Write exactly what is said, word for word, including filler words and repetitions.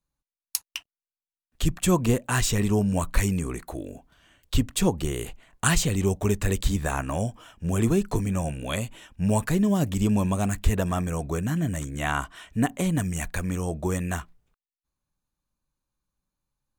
Kipchoge aciarirwo mwaka-inĩ ũrĩkũ? Kipchoge aciarirwo kũrĩ tarĩki ithano mweri wa ikũmi na ũmwe mwaka-inĩ wa ngiri ĩmwe magana kenda ma mĩrongo ĩnana na inya na ena mĩaka mĩrongo ĩna.